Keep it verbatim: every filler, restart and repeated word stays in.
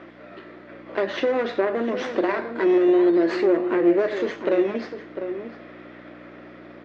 Això es va demostrar amb la nominació a diversos premis